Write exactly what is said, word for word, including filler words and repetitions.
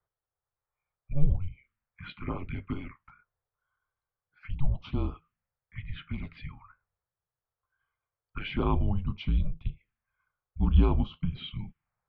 Puri e strade aperte, fiducia e disperazione. Nasciamo innocenti, moriamo spesso